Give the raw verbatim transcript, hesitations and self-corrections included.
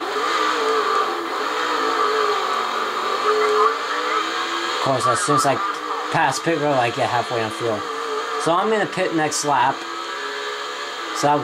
Of course, as soon as I pass pit road, I get halfway on fuel. So I'm in a pit next lap. So